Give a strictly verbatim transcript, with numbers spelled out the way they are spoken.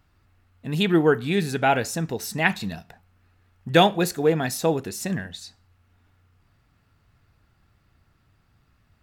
And the Hebrew word used is about a simple snatching up. Don't whisk away my soul with the sinners.